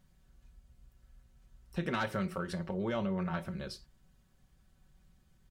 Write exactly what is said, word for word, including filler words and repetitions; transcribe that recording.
Take an iPhone, for example. We all know what an iPhone is.